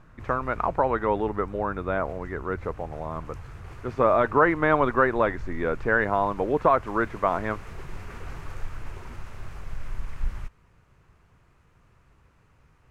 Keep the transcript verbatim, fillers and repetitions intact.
tournament. I'll probably go a little bit more into that when we get Rich up on the line, but just a, a great man with a great legacy, uh, Terry Holland. But we'll talk to Rich about him.